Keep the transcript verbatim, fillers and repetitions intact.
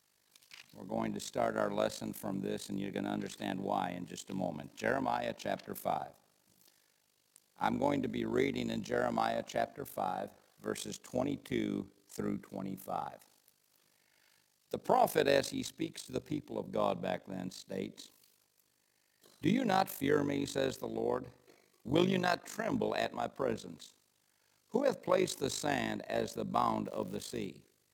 We're going to start our lesson from this, and you're going to understand why in just a moment. Jeremiah chapter five. I'm going to be reading in Jeremiah chapter five, verses twenty-two through twenty-five. The prophet, as he speaks to the people of God back then, states, "Do you not fear me, says the Lord? Will you not tremble at my presence? Who hath placed the sand as the bound of the sea?